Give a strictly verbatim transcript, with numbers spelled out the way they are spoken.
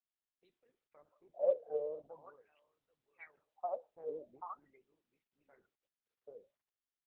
All over the world have heard this religion displayed.